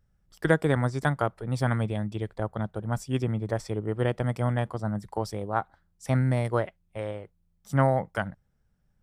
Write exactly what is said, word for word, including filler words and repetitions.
聞くだけで文字単価アップ、に社のメディアのディレクターを行っております。ユーデミで出しているウェブライター向けオンライン講座の受講生はせんめい超え、えー、昨日が